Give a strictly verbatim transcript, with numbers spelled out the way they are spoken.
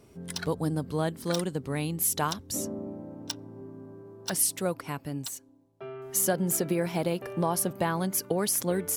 But when the blood flow to the brain stops, a stroke happens. Sudden severe headache, loss of balance, or slurred